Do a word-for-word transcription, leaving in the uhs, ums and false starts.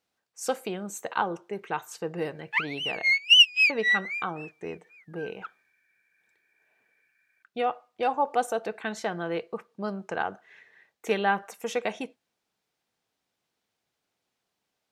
så finns det alltid plats för bönekrigare. För vi kan alltid be. Ja, jag hoppas att du kan känna dig uppmuntrad till att försöka hitta